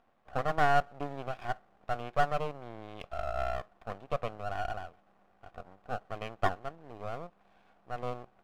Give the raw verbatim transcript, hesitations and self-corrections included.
ผลออกมาดีนะครับตอนนี้ก็ไม่ได้มีผลที่จะเป็นเนื้อร้ายอะไรผมพวกมะเร็งต่อมน้ำเหลืองมะเร็ง